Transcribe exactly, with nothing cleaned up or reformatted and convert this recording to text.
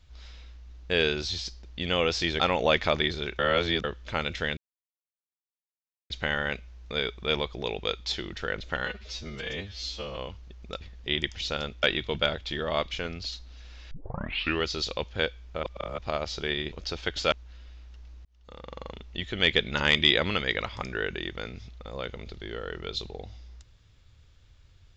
is you notice these are, I don't like how these are, as either kind of transparent. They, they look a little bit too transparent to me. So eighty percent, you go back to your options. See where it says opacity. To fix that, um, you can make it ninety. I'm going to make it one hundred even. I like them to be very visible.